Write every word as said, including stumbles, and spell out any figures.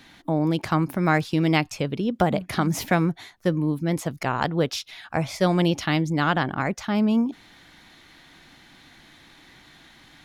only come from our human activity, but it comes from the movements of God, which are so many times not on our timing.